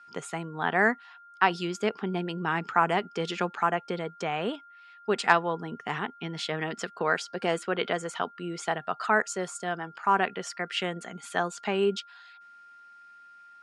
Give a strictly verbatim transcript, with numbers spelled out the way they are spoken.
the same letter. I used it when naming my product, Digital Product in a Day, which I will link that in the show notes, of course, because what it does is help you set up a cart system and product descriptions and sales page.